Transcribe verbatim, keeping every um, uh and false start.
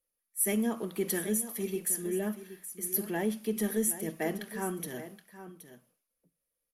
Sänger und Gitarrist Felix Müller ist zugleich Gitarrist der Band Kante.